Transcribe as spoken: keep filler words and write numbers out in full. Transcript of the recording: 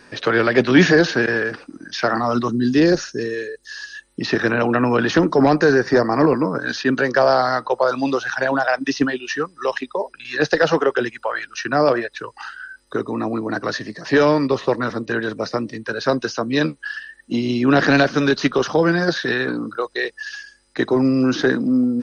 La historia es la que tú dices, eh, se ha ganado el dos mil diez eh, y se genera una nueva ilusión, como antes decía Manolo, ¿no? Eh, siempre en cada Copa del Mundo se genera una grandísima ilusión, lógico, y en este caso creo que el equipo había ilusionado, había hecho creo que una muy buena clasificación, dos torneos anteriores bastante interesantes también, y una generación de chicos jóvenes, eh, creo que, que con un, un